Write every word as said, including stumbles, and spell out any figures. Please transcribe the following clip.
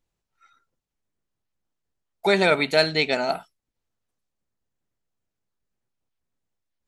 ¿Cuál es la capital de Canadá?